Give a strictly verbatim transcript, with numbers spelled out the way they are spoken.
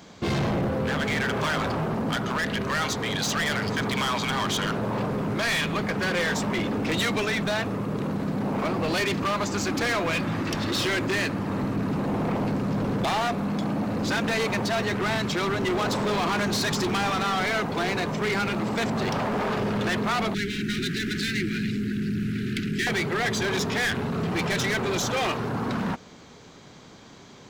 Navigator to pilot. Our corrected ground speed is three hundred fifty miles an hour, sir. Man, look at that airspeed. Can you believe that? Well, the lady promised us a tailwind. She sure did. Bob, someday you can tell your grandchildren you once flew a one hundred sixty mile an hour airplane at three hundred fifty. They probably won't know the difference anyway. Can't be correct, sir. Just can't. We'll be catching up to the storm.